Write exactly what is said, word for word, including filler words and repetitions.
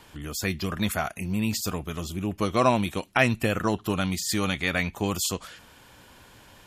Sei giorni fa il ministro per lo sviluppo economico ha interrotto una missione che era in corso